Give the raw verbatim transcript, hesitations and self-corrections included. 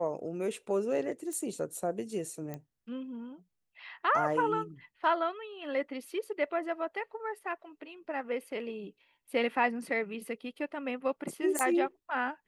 Ó, o meu esposo é eletricista, tu sabe disso, né? Uhum. Ah, falando, Aí, falando em eletricista, depois eu vou até conversar com o primo para ver se ele, se ele faz um serviço aqui que eu também vou sim, precisar de sim. arrumar.